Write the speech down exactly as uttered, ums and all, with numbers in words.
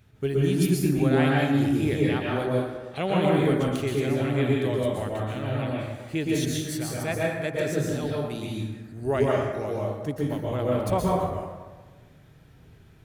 But it, but it needs, needs to be what I need to hear, hear not what, I don't want to hear a bunch of kids, I don't want to hear the dogs barking, I don't want to hear the street sounds. That, that doesn't help me write or think about what I want to talk about.